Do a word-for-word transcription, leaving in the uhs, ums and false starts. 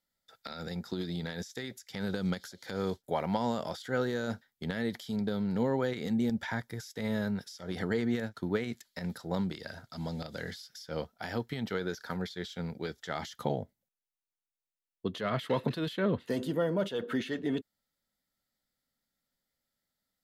Uh, they include the United States, Canada, Mexico, Guatemala, Australia, United Kingdom, Norway, India, Pakistan, Saudi Arabia, Kuwait, and Colombia, among others. So I hope you enjoy this conversation with Josh Cole. Well, Josh, welcome to the show. Thank you very much. I appreciate the invitation.